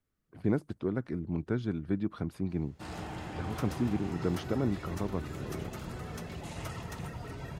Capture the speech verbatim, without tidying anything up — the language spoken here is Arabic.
في ناس بتقول لك المونتاج الفيديو ب خمسين جنيه. ده هو خمسين جنيه ده مش تمن الكهرباء.